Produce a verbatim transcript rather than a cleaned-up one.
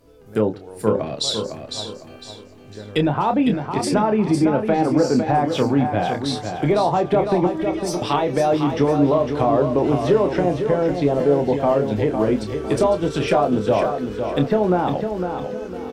built for us. For us. In the hobby, In the hobby it's not easy it's being not a fan of ripping packs or repacks. We get all hyped up thinking high-value Jordan Love card, but with zero transparency on available cards and hit rates, it's all just a shot in the dark. Until now.